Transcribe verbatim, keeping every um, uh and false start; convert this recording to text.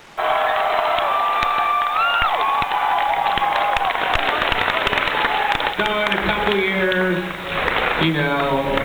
So in a couple years, you know,